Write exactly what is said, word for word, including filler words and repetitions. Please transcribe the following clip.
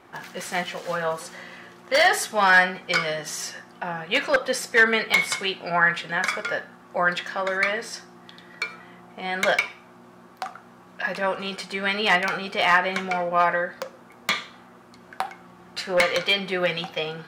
uh, essential oils. This one is uh, eucalyptus, spearmint, and sweet orange, and that's what the orange color is. And look, I don't need to do any, I don't need to add any more water to it. It didn't do anything.